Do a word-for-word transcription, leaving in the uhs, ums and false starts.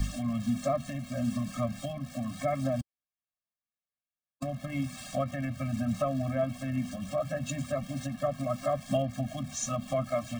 porositate, pentru că porcul, carnea proprii poate reprezenta un real pericol. Toate acestea puse cap la cap m-au făcut să fac asociația.